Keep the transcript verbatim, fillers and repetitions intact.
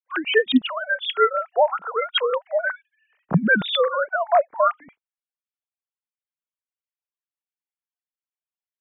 Appreciate you joining us for the former Career Toil Planet in Minnesota right now, Mike Murphy.